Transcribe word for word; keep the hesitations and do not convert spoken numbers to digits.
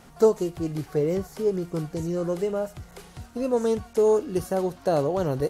toque que diferencie mi contenido de los demás y de momento les ha gustado. Bueno, de,